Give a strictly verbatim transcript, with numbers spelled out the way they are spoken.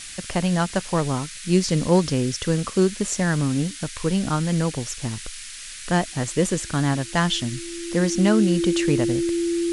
of cutting out the forelock used in old days to include the ceremony of putting on the noble's cap, but as this has gone out of fashion, there is no need to treat of it.